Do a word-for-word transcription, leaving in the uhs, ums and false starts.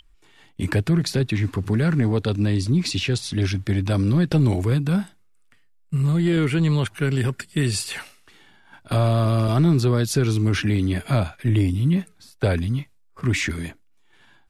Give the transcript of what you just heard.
и которые, кстати, очень популярны. Вот одна из них сейчас лежит передо мной. Это новая, да? Ну, ей уже немножко лет есть. А, она называется «Размышления о Ленине, Сталине, Хрущеве».